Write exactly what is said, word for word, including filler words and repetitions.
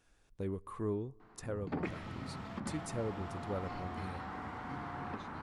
They were cruel, terrible values, too terrible to dwell upon here.